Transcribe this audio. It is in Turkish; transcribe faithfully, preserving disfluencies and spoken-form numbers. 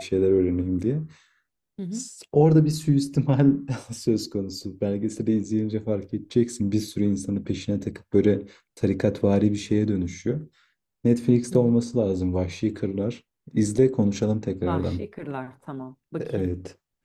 şeyler öğreneyim diye. Hı hı. S- Orada bir suistimal söz konusu. Belgeseli izleyince fark edeceksin. Bir sürü insanı peşine takıp böyle tarikatvari bir şeye dönüşüyor. Hı Netflix'te hı. olması lazım. Vahşi Kırlar. İzle, konuşalım tekrardan. Vahşi Kırlar, tamam. Bakayım. Evet.